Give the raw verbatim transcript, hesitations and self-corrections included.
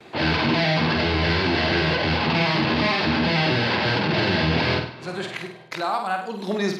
Das ist natürlich klar, man hat untenrum dieses